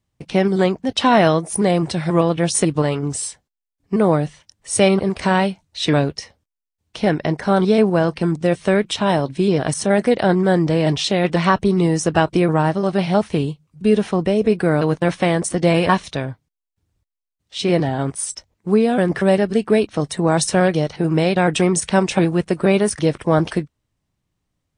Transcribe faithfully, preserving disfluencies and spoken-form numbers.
Kim linked the child's name to her older siblings, North, Zayn and Kai, she wrote. Kim and Kanye welcomed their third child via a surrogate on Monday and shared the happy news about the arrival of a healthy, beautiful baby girl with their fans the day after. She announced, "We are incredibly grateful to our surrogate who made our dreams come true with the greatest gift one could